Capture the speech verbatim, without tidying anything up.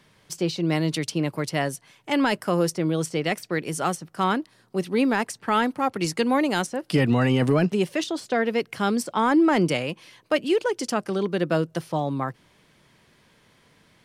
Station manager Tina Cortez, and my co-host and real estate expert is Asif Khan with RE/MAX Prime Properties. Good morning, Asif. Good morning, everyone. The official start of it comes on Monday, but you'd like to talk a little bit about the fall market.